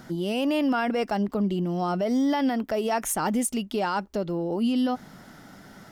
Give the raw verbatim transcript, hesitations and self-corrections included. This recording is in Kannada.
ಏನೇನ್ ಮಾಡ್ಬೇಕ್ ಅನ್ಕೊಂಡಿನೋ ಅವೆಲ್ಲ ನನ್ ಕೈಯಾಗ್ ಸಾಧಿಸ್ಲಿಕ್ಕಿ ಆಗ್ತದೋ ಇಲ್ಲೋ.